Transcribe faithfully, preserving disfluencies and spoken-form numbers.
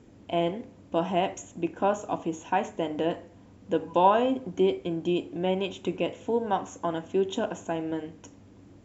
and, perhaps because of his high standard, the boy did indeed manage to get full marks on a future assignment